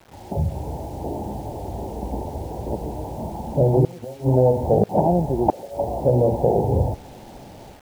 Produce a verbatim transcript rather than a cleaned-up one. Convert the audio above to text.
And one more pole. Ten more poles.